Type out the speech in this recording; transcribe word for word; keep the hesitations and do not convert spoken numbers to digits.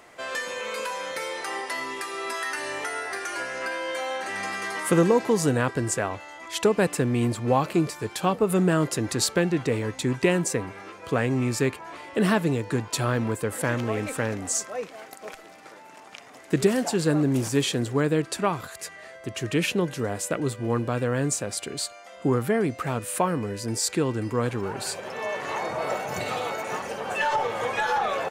For the locals in Appenzell, Stobette means walking to the top of a mountain to spend a day or two dancing, playing music, and having a good time with their family and friends. The dancers and the musicians wear their Tracht, the traditional dress that was worn by their ancestors, who were very proud farmers and skilled embroiderers.